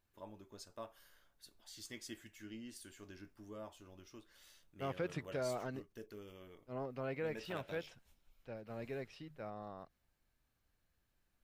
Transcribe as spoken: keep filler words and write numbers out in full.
vraiment de quoi ça parle. Si ce n'est que c'est futuriste, sur des jeux de pouvoir, ce genre de choses. Mais non, en fait, euh, c'est voilà, que t'as si un... peut-être... Euh, dans, dans la galaxie, en fait, t'as, dans la galaxie, t'as un...